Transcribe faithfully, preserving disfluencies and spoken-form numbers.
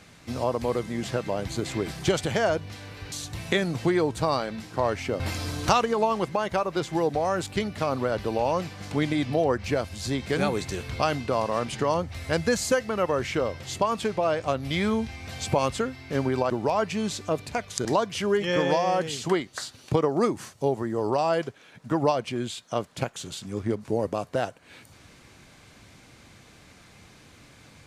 Automotive news headlines this week. Just ahead, in Wheel Time Car Show. Howdy along with Mike out of this world, Mars, King Conrad DeLong. We need more Jeff Zekin. We always do. I'm Don Armstrong. And this segment of our show, sponsored by a new sponsor, and we like Garages of Texas. Luxury Yay. Garage Suites. Put a roof over your ride. Garages of Texas. And you'll hear more about that